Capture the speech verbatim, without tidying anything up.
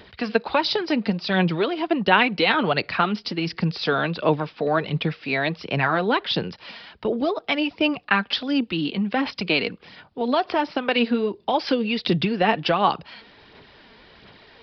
because the questions and concerns really haven't died down when it comes to these concerns over foreign interference in our elections. But will anything actually be investigated? Well, let's ask somebody who also used to do that job.